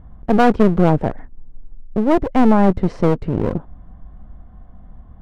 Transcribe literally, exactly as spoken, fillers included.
About your brother. What am I to say to you?